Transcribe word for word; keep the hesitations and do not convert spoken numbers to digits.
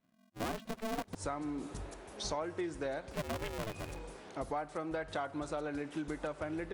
Some salt is there. Apart from that, chaat masala, little bit of and little